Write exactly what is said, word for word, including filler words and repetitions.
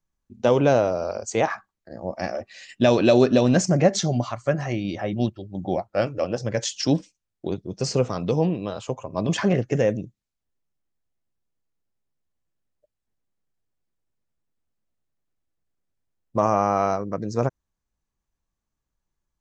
دولة سياحة يعني هو- آه، لو لو لو الناس ما جاتش هم حرفيا هي هيموتوا من الجوع فاهم لو الناس ما جاتش تشوف وت- وتصرف عندهم ما شكرا ما عندهمش حاجة غير كده يا ابني. ما ما بالنسبة لك